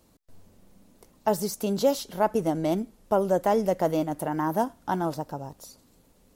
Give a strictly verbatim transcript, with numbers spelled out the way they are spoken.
Es distingeix ràpidament pel detall de cadena trenada en els acabats.